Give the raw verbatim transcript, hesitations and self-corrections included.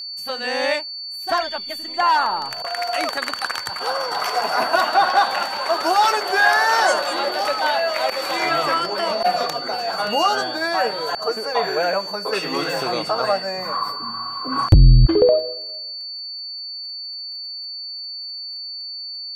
시선을 사로잡겠습니다. 에이 잠깐만. 아, 뭐 하는데? 뭐 하는데? 컨셉이 뭐야 형 컨셉이? 잠깐만해.